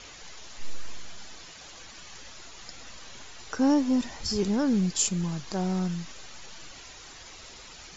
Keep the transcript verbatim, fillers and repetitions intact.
кавер зеленый чемодан.